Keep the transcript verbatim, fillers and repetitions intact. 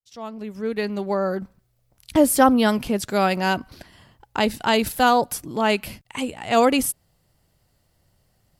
strongly rooted in the word. As some young kids growing up, I, I felt like I, I already